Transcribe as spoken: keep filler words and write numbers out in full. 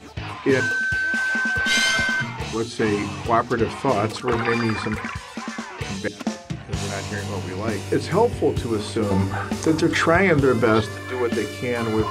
it, let's say, cooperative thoughts, or maybe some bad because we're not hearing what we like. It's helpful to assume that they're trying their best to do what they can with